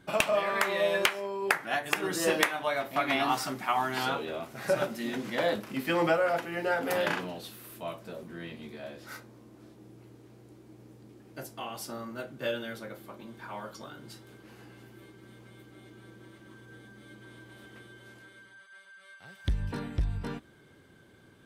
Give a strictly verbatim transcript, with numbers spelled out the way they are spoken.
There he is. Back is the recipient of like a fucking hey, awesome power nap. So, yeah. What's up, dude? Good. You feeling better after your nap, man? I had the most fucked up dream, you guys. That's awesome. That bed in there is like a fucking power cleanse.